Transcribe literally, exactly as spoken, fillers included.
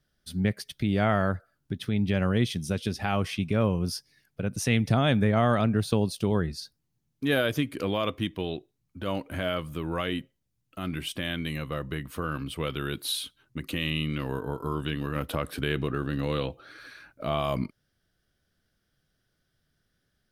mixed P R between generations. That's just how she goes. But at the same time, they are undersold stories. Yeah, I think a lot of people don't have the right understanding of our big firms, whether it's McCain or, or Irving. We're going to talk today about Irving Oil. Um,